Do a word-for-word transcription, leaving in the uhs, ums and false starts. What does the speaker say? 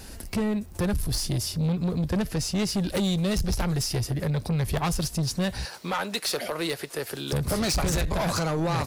كان تنفس سياسي متنفس سياسي لاي ناس بس تعمل السياسه، لان كنا في عصر استثناء ما عندكش الحريه في في فما احزاب اخرى